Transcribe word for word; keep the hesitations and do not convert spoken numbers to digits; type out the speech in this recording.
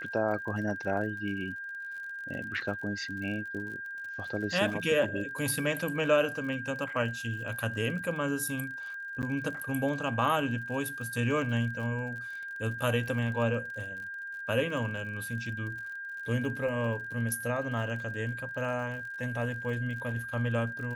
tu tá correndo atrás de é, buscar conhecimento, fortalecer É, o nosso porque currículo. conhecimento melhora também tanto a parte acadêmica, mas assim, para um, tra- pra um bom trabalho depois, posterior, né? Então eu, eu parei também agora. é, parei não, né? No sentido, tô indo para o mestrado na área acadêmica para tentar depois me qualificar melhor